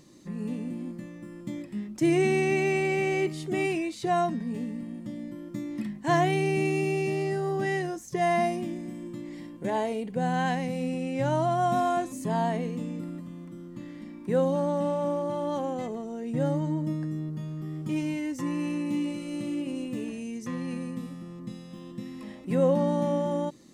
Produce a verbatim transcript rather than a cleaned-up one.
Teach me, show me, I will stay right by your side. Your yoke is easy. Your